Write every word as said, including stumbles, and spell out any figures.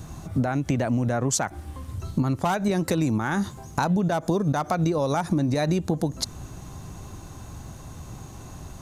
dan tidak mudah rusak. Manfaat yang kelima, abu dapur dapat diolah menjadi pupuk